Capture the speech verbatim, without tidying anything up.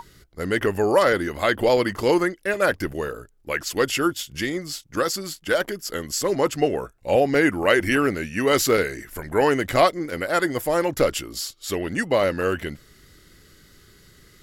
They make a variety of high-quality clothing and activewear, like sweatshirts, jeans, dresses, jackets, and so much more. All made right here in the U S A, from growing the cotton and adding the final touches. So when you buy American...